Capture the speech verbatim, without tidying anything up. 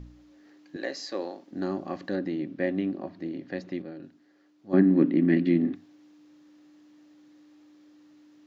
Less so now after the banning of the festival, one would imagine.